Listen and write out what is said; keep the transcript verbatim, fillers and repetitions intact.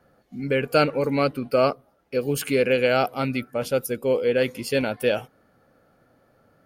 Bertan hormatuta, eguzki erregea handik pasatzeko eraiki zen atea.